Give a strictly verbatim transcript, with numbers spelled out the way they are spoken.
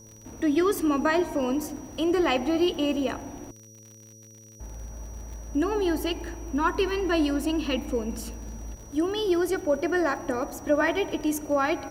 to use mobile phones in the library area. No music, not even by using headphones. You may use your portable laptops provided it is quiet